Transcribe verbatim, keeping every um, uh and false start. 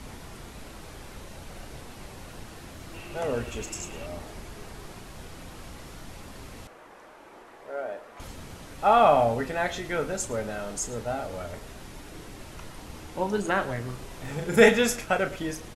That worked just as well. Alright. Oh, we can actually go this way now instead of that way. What was that way? They just cut a piece